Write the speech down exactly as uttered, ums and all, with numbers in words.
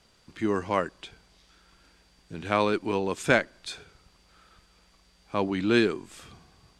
a pure heart, and how it will affect how we live